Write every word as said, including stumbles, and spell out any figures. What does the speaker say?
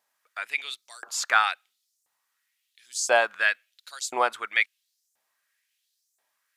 I think it was Bart Scott, who said that Carson Wentz would make